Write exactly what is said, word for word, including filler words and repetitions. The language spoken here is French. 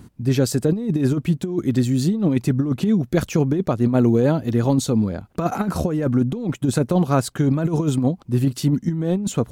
Déjà cette année, des hôpitaux et des usines ont été bloqués ou perturbés par des malwares et des ransomware. Pas incroyable donc de s'attendre à ce que malheureusement des victimes humaines soient